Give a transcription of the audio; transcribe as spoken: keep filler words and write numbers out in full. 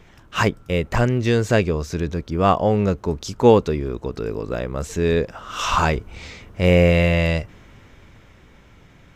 はい、えー、単純作業をするときは音楽を聴こうということでございます。はい。えー